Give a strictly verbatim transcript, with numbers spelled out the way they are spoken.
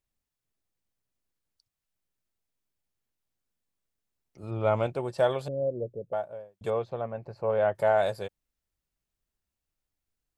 Lamento escucharlo, señor. Lo que pa- eh, yo solamente soy acá ese